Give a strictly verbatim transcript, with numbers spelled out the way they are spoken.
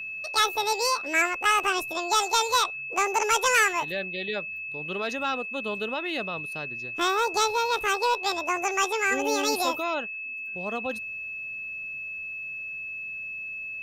Gel seni bir Mahmutlarla tanıştırayım. Gel gel gel. Dondurmacı Mahmut. Geliyorum geliyorum. Dondurmacı Mahmut mu? Dondurma mı yiyor Mahmut sadece? He he gel gel gel takip et beni. Dondurmacı Mahmut'un yanına gidiyoruz. Sakar. Bu arabacı